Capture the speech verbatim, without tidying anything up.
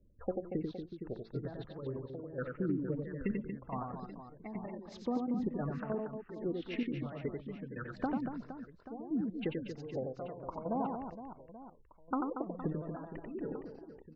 cultish people the best way to hold their food when they're pinching causes, and I explained to them how to still chew by the teeth of their stomachs. One just all caught up. I want to know what to do.